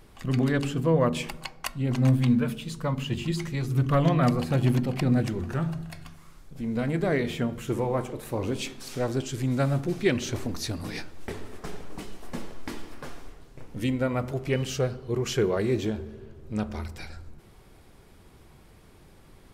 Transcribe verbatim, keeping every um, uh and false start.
Próbuję przywołać jedną windę, wciskam przycisk, jest wypalona, w zasadzie wytopiona dziurka. Winda nie daje się przywołać, otworzyć. Sprawdzę, czy winda na półpiętrze funkcjonuje. Winda na półpiętrze ruszyła, jedzie na parter.